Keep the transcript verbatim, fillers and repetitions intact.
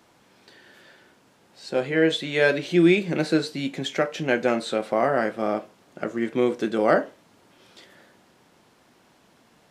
So here's the uh, the Huey, and this is the construction I've done so far. I've uh, I've removed the door.